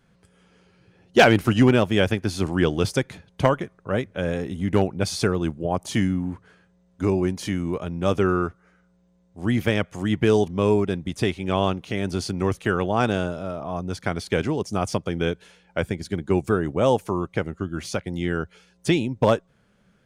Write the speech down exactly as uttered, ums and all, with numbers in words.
Yeah, I mean, for U N L V, I think this is a realistic target, right? Uh, you don't necessarily want to go into another revamp, rebuild mode and be taking on Kansas and North Carolina uh, on this kind of schedule. It's not something that I think is going to go very well for Kevin Kruger's second year team, but